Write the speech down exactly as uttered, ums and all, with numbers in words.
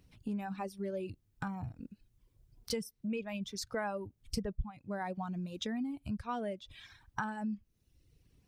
you know, has really um, just made my interest grow to the point where I want to major in it in college. Um,